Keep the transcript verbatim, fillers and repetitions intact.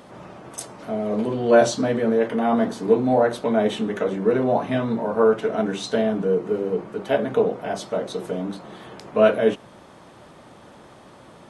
Uh, a little less maybe on the economics, a little more explanation, because you really want him or her to understand the, the, the technical aspects of things. But as